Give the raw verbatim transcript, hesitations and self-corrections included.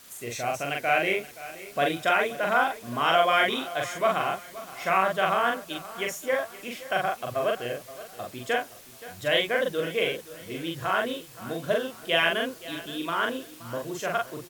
अस्य शासनकाले परिचायितः मारवाड़ी अश्वः शाहजहान् इत्यस्य इष्टः अभवत्, अपि च जयगढ़ दुर्गे विविधानि मुघल् क्यानन् इतीमानि बहुशः